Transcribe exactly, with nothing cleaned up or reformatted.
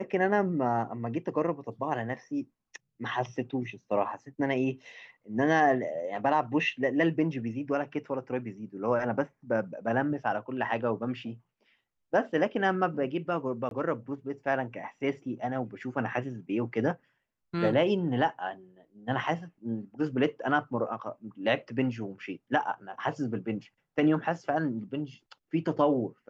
لكن أنا أمّا أمّا جيت أجرّب أطبّقه على نَفْسي ما حسّيتوش الصراحة، حسّيت إن أنا إيه، إن أنا ل يعني بالعب push لا لا البنج بيزيد ولا الكتف ولا التراي بيزيدوا، اللي هو أنا بس ب ب بالمّس على كل حاجة وبامشي، بس لكن أمّا باجيب بقى ب باجرّب push plate فعلًا كإحساسي أنا وباشوف أنا حاسس بإيه وكده، إمم. بالاقي إن لأ، إن إن أنا حاسس إن الpush plate أنا اتمر أخ لعبت بنج ومشيت، لأ، أنا حاسس بالبنج، تاني يوم حاسس فعلًا إن البنج فيه تطوّر، ف